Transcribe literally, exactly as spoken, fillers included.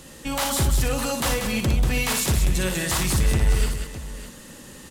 You want some sugar, baby, baby, she said.